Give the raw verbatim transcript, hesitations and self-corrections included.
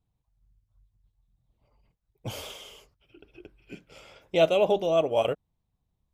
Yeah, that'll hold a lot of water.